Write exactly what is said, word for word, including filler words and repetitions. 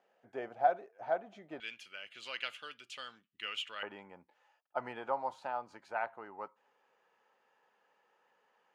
David, how did how did you get into that? Because like I've heard the term ghostwriting, and I mean it almost sounds exactly what